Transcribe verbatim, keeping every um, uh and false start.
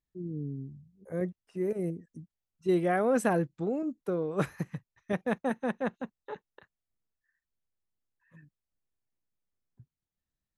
Mm, ok, llegamos al punto.